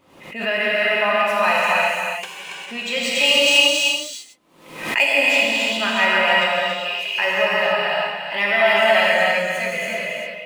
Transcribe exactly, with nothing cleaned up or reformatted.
Devoted Mama's wife, who just changed. I think she changed my ideology. I woke up and I realized that I was conservative.